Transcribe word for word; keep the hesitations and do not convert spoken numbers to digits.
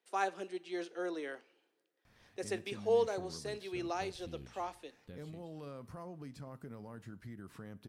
five hundred years earlier that said, "Behold, I will send you Elijah the prophet." And we'll uh, probably talk in a larger Peter Frampton